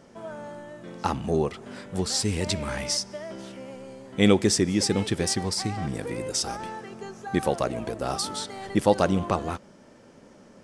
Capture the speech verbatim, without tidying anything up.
Amor, você é demais. Enlouqueceria se não tivesse você em minha vida, sabe? Me faltariam pedaços, me faltariam palavras.